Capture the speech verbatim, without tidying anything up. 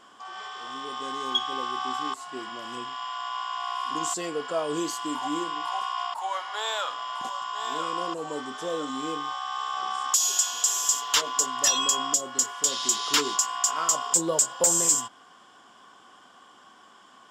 You want that in, you pull up with this hit stick, my nigga. New single called Hit Stick, you hear me? Cornmeal. You ain't on no more control, you hear me? Fuck about no motherfucking click. I'll pull up on they